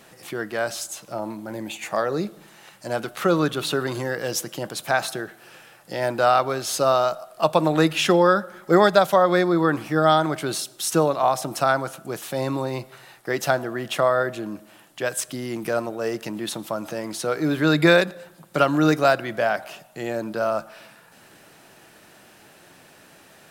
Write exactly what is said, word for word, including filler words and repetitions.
If you're a guest, um, my name is Charlie, and I have the privilege of serving here as the campus pastor. And uh, I was uh, up on the lake shore. We weren't that far away. We were in Huron, which was still an awesome time with, with family. Great time to recharge and jet ski and get on the lake and do some fun things. So it was really good, but I'm really glad to be back. And uh,